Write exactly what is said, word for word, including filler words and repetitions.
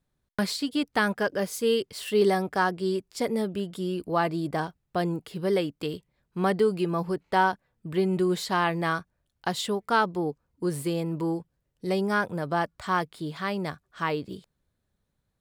ꯃꯁꯤꯒꯤ ꯇꯥꯡꯀꯛ ꯑꯁꯤ ꯁ꯭ꯔꯤꯂꯪꯀꯥꯒꯤ ꯆꯠꯅꯕꯤꯒꯤ ꯋꯥꯔꯤꯗ ꯄꯟꯈꯤꯕ ꯂꯩꯇꯦ, ꯃꯗꯨꯒꯤ ꯃꯍꯨꯠꯇ ꯕꯤꯟꯗꯨꯁꯥꯔꯅ ꯑꯁꯣꯀꯥꯕꯨ ꯎꯖꯖꯦꯟꯕꯨ ꯂꯩꯉꯥꯛꯅꯕ ꯊꯥꯈꯤ ꯍꯥꯏꯅ ꯍꯥꯏꯔꯤ꯫